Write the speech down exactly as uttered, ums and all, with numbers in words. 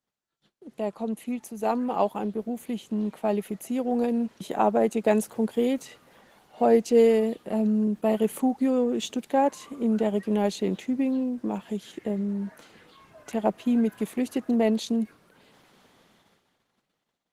Da kommt viel zusammen, auch an beruflichen Qualifizierungen. Ich arbeite ganz konkret heute ähm, bei Refugio Stuttgart in der Regionalstelle in Tübingen, mache ich ähm, Therapie mit geflüchteten Menschen.